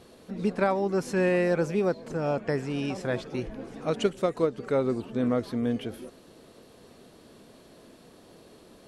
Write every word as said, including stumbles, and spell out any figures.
Би трябвало да се развиват а, тези срещи. Аз чух това, което каза господин Максим Минчев.